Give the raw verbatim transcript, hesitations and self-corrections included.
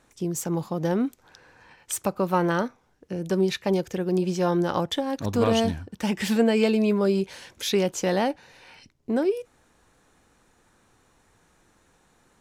takim samochodem, spakowana do mieszkania, którego nie widziałam na oczy, a które Odważnie. tak wynajęli mi moi przyjaciele. No i